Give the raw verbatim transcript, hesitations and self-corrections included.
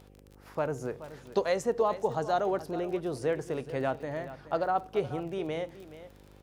फर्ज। तो ऐसे तो आपको हजारों वर्ड्स मिलेंगे जो जेड से लिखे जाते हैं। अगर आपके हिंदी में